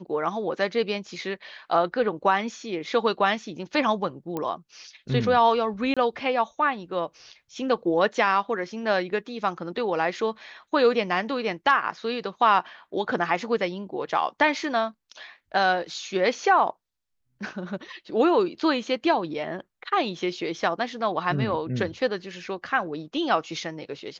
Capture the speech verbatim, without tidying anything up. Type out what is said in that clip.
国，然后我在这边其实呃各种关系、社会关系已经非常稳固了，所以说要要 relocate 要换一个新的国家或者新的一个地方，可能对我来说会有点难度，有点大，所以的话我可能还是会在英国找，但是呢，呃学校。我有做一些调研，看一些学校，但是呢，我还没有准确的，就是说看我一定要去升哪个学校。